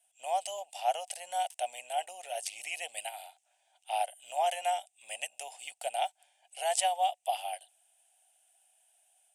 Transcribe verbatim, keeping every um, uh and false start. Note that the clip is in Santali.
ᱱᱚᱣᱟ ᱫᱚ ᱵᱷᱟᱨᱚᱛ ᱨᱮᱱᱟᱜ ᱛᱟᱢᱤᱞᱱᱟᱲᱩ ᱨᱟᱡᱽᱜᱤᱨᱤ ᱨᱮ ᱢᱮᱱᱟᱜᱼᱟ ᱟᱨ ᱱᱚᱣᱟ ᱨᱮᱱᱟᱜ ᱢᱮᱱᱮᱫ ᱫᱚ ᱦᱩᱭᱩᱜ ᱠᱟᱱᱟ ᱨᱟᱡᱟᱣᱟᱜ ᱯᱟᱦᱟᱲ।